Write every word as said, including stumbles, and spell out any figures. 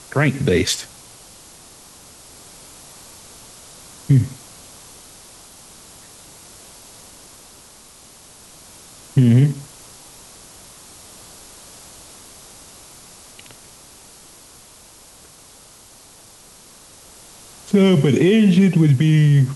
strength-based. Hmm. Mm-hmm. So, but engine would be